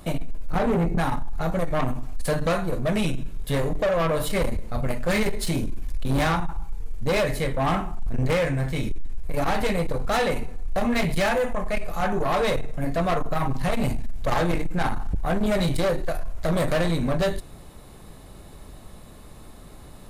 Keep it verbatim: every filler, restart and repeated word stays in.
આવી રીતના આપણે પણ સદભાગ્ય બની જે ઉપરવાળો છે આપણે કહીએ જ છીએ કે અહીંયા દેર છે પણ અંધેર નથી. આજે નહીં તો કાલે તમને જ્યારે પણ કંઈક આડું આવે અને તમારું કામ થાય ને તો આવી રીતના અન્યની જે તમે કરેલી મદદ